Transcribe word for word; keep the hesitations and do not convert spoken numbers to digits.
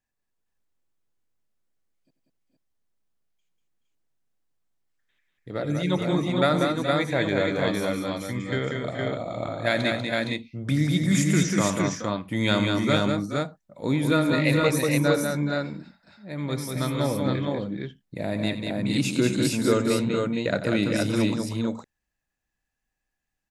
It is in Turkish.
Ya ben zihin okumayı ben zihin okumayı tercih ederdim tercih ederdim aslında. Çünkü aa, yani yani bilgi güçtür şu an şu an dünyamızda. dünyamızda. O yüzden en basitinden en basitinden ne olabilir? Ne olabilir? Yani yani bir iş görüşmesini örneğin örneğin ya tabii zihin zihin